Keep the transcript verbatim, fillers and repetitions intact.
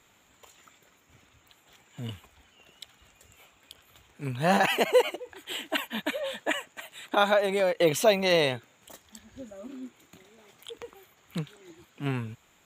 이게 액상이에요. 음.